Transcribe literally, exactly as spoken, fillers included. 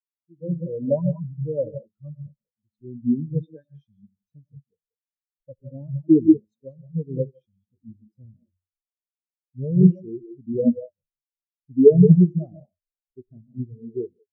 There's a long thread of contact between the English action and synthesis, but without feeling a strong predilection for either side. Nor is it to the other. To the end of his life, become even a good.